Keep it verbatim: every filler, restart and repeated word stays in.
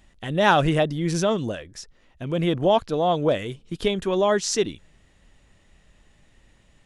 and now he had to use his own legs, and when he had walked a long way, he came to a large city.